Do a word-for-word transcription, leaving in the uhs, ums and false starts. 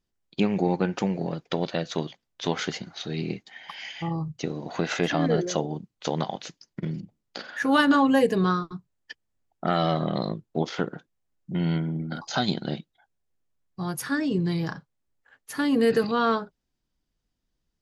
英国跟中国都在做做事情，所以哦，就会非常的是走走脑子。嗯是外贸类的吗？呃，不是，嗯，餐饮类。哦，餐饮类啊，餐饮类的对，话，